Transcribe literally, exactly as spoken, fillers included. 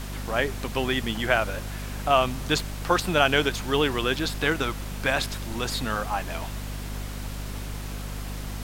right? But believe me, you have it. Um, this person that I know that's really religious, they're the best listener I know.